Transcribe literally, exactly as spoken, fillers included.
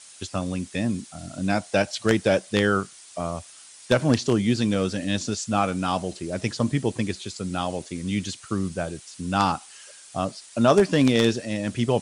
just on LinkedIn. Uh, and that that's great that they're uh, definitely still using those, and it's just not a novelty. I think some people think it's just a novelty, and you just proved that it's not. Uh, another thing is, and people